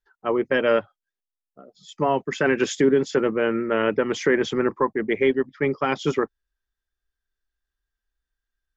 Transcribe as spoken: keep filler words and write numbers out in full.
Uh, we've had a, a small percentage of students that have been uh, demonstrating some inappropriate behavior between classes. We're